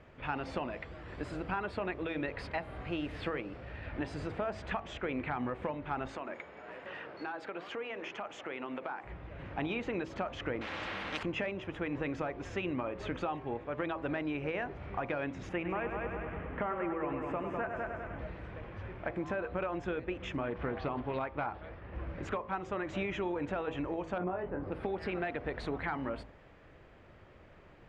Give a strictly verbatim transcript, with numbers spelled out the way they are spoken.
Panasonic. This is the Panasonic Lumix F P three, and this is the first touchscreen camera from Panasonic. Now it's got a three inch touchscreen on the back, and using this touchscreen you can change between things like the scene modes. For example, if I bring up the menu here, I go into scene mode. Currently we're on sunset. I can put it onto a beach mode, for example, like that. It's got Panasonic's usual intelligent auto mode, and it's a fourteen megapixel camera.